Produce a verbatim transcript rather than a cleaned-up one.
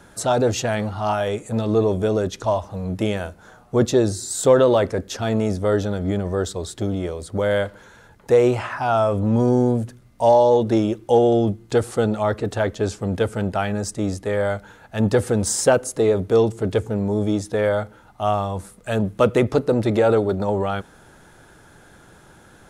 Outside of Shanghai, in a little village called Hengdian, which is sort of like a Chinese version of Universal Studios, where they have moved all the old different architectures from different dynasties there, and different sets they have built for different movies there, uh, and but they put them together with no rhyme.